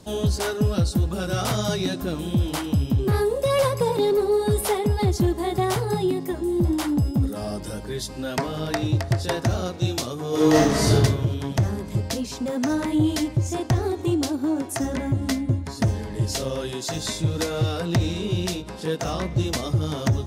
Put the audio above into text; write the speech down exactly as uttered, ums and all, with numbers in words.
सर्वशुभदायकं मंगलकरमो सर्वशुभदायकं राधाकृष्णमायी शताब्दी महोत्सवं राधाकृष्णमायी शताब्दी महोत्सवं शिरडी साई शिष्युराली शताब्दी महोत्सवं